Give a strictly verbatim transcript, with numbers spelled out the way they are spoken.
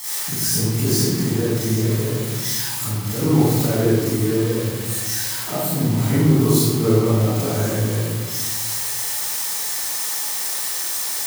Simplicity رہتی ہے، اندر مفتا رہتی ہے، اپنے مائنڈ کو سندر بناتا ہے.